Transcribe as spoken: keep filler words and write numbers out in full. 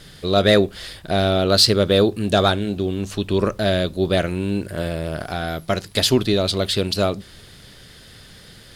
la veu, eh, la seva veu davant d'un futur eh, govern eh, eh, per, que surti de les eleccions del